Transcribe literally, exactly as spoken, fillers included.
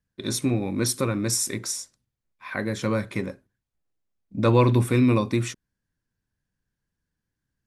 اسمه مستر ام اس اكس، حاجة شبه كده. ده برضه فيلم لطيف.